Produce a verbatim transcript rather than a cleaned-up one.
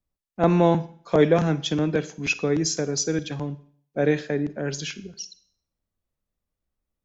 اما کایلا همچنان در فروشگاه‌های سراسر جهان برای خرید عرضه شده است.